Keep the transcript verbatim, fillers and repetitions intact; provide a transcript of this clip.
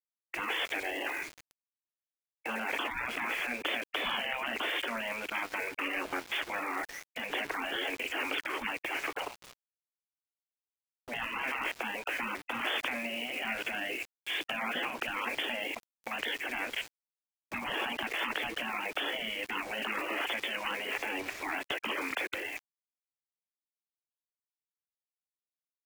destiny. One of the most authentic highlight streams about the violence where integration becomes quite difficult. We almost think that destiny is a spiritual guarantee, which it is. And we think it's such a guarantee that we don't have to do anything for it to come to be.